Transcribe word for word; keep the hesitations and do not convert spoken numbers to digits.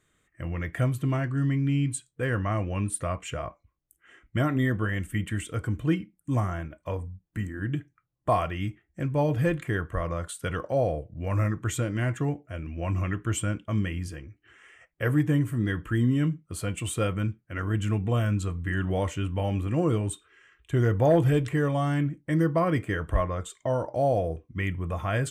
And when it comes to my grooming needs, they are my one-stop shop. Mountaineer brand features a complete line of beard, body, and bald head care products that are all one hundred percent natural and one hundred percent amazing. Everything from their premium, Essential seven, and original blends of beard washes, balms, and oils to their bald head care line and their body care products are all made with the highest